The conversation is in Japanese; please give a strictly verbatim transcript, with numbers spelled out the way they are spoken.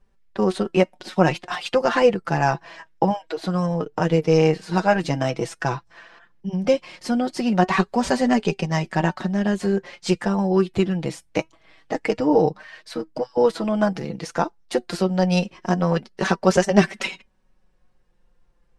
と、そ、やっぱ、ほら、ひ人が入るから、温度、その、あれで下がるじゃないですか。うんで、その次にまた発酵させなきゃいけないから、必ず時間を置いてるんですって。だけど、そこを、その、なんて言うんですかちょっとそんなに、あの、発酵させなくて